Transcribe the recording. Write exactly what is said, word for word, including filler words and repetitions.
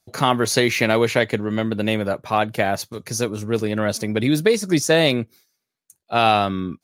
conversation. I wish I could remember the name of that podcast because it was really interesting. But he was basically saying, um,